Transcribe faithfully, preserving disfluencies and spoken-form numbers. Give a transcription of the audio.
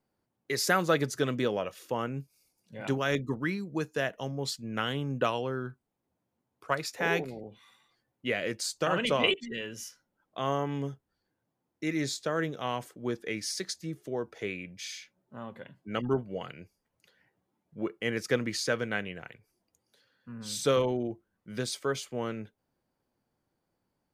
it sounds like it's going to be a lot of fun. Yeah. Do I agree with that almost nine dollars price tag? Ooh. Yeah, it starts How many off, pages? Um, it is starting off with a sixty-four page. Oh, okay. Number one, and it's going to be seven ninety-nine. Mm. So this first one,